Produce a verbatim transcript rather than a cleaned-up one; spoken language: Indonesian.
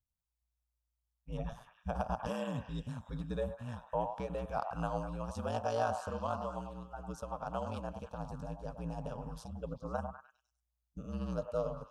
Iya. Iya, begitu deh. Oke deh Kak Naomi, makasih banyak Kak ya, seru banget ngomongin lagu sama Kak Naomi, nanti kita lanjut lagi, aku ini ada urusan kebetulan. Mhm, betul.